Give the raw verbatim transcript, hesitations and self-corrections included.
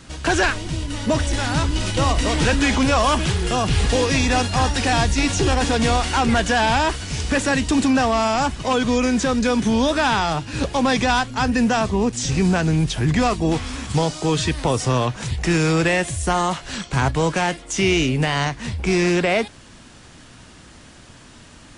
가자! 먹지마! 어, 어, 랩도 있군요. 어, 어, 이런 어떡하지? 치마가 전혀 안 맞아. 뱃살이 퉁퉁 나와. 얼굴은 점점 부어가. 오마이갓, 안 된다고. 지금 나는 절규하고 먹고 싶어서 그랬어. 바보같이 나 그랬